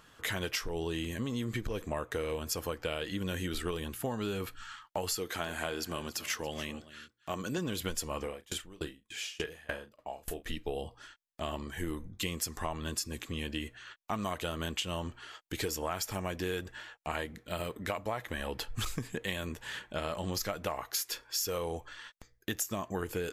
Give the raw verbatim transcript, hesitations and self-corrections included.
kind of trolly. I mean, even people like Marco and stuff like that, even though he was really informative, also kind of had his moments of trolling. Um, and then there's been some other, like, just really shithead, awful people um, who gained some prominence in the community. I'm not going to mention them because the last time I did, I uh, got blackmailed and uh, almost got doxxed. So it's not worth it.